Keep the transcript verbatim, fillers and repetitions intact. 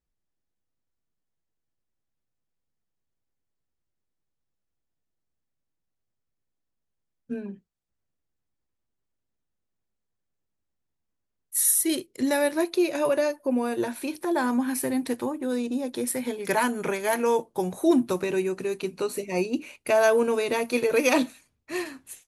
Mm. Sí, la verdad que ahora como la fiesta la vamos a hacer entre todos, yo diría que ese es el gran regalo conjunto, pero yo creo que entonces ahí cada uno verá qué le regala.